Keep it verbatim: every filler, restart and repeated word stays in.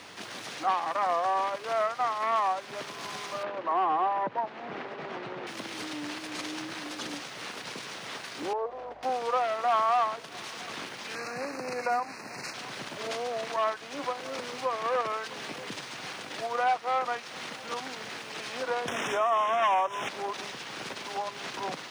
நாராயணா என்ன நாமம் ஒரு குரலாய் திருநிலம் மூவடிவன் உலகனைக்கும் இறையால் ஒன்றும்